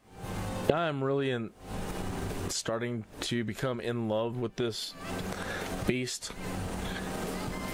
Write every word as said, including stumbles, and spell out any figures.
I'm really in, starting to become in love with this beast.